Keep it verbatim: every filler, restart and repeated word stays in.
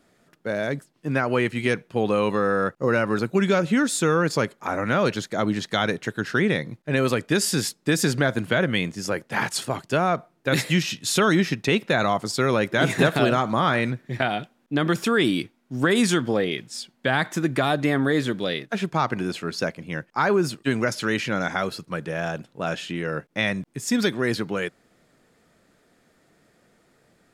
bags. In that way, if you get pulled over or whatever, it's like, what do you got here, sir? It's like, I don't know. It just got, we just got it trick or treating. And it was like, this is, this is methamphetamines. He's like, that's fucked up. That's you, sh- sir, you should take that, officer. Like, that's yeah. definitely not mine. Yeah. Number three, razor blades. Back to the goddamn razor blades. I should pop into this for a second here. I was doing restoration on a house with my dad last year, and it seems like razor blades.